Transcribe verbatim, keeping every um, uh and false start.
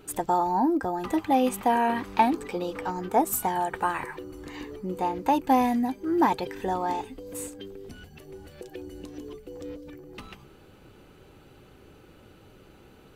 First of all, go into Play Store and click on the search bar. Then type in Magic Fluids.